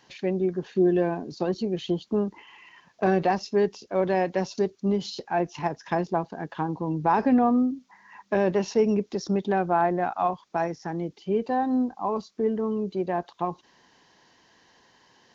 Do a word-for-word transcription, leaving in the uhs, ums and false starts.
Schwindelgefühle, solche Geschichten. Das wird, oder das wird nicht als Herz-Kreislauf-Erkrankung wahrgenommen. Deswegen gibt es mittlerweile auch bei Sanitätern Ausbildungen, die darauf